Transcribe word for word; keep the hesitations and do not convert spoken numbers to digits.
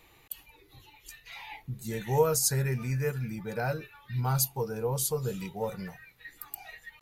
Llegó a ser el líder liberal más poderoso de Livorno.